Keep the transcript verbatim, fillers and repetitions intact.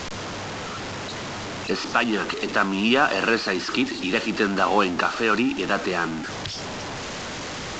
Ezpainak eta mihia errezaizkit irakiten dagoen kafe hori edatean.